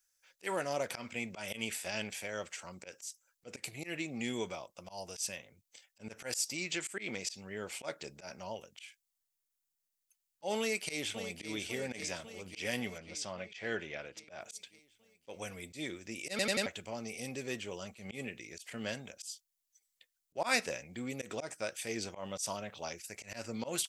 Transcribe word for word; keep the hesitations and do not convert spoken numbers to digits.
They were not accompanied by any fanfare of trumpets, but the community knew about them all the same, and the prestige of Freemasonry reflected that knowledge. Only occasionally do we hear an example of genuine Masonic charity at its best, but when we do, the impact upon the individual and community is tremendous. Why then do we neglect that phase of our Masonic life that can have the most